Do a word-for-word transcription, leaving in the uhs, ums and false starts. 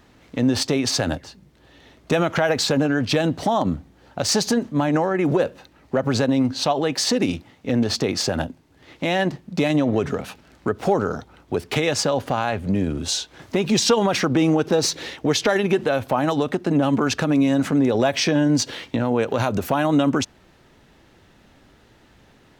in the state Senate. Democratic Senator Jen Plum, Assistant Minority Whip, representing Salt Lake City in the state Senate. And Daniel Woodruff, reporter with K S L five News. Thank you so much for being with us. We're starting to get the final look at the numbers coming in from the elections. You know, we'll have the final numbers.